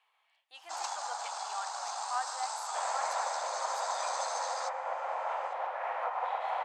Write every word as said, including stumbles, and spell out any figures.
You can take a look at the ongoing projects and